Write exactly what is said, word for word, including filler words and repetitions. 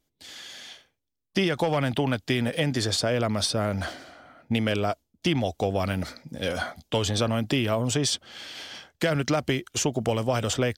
Tiia Kovanen tunnettiin entisessä elämässään nimellä Timo Kovanen. Toisin sanoen Tiia on siis käynyt läpi sukupuolenvaihdosleikkauksen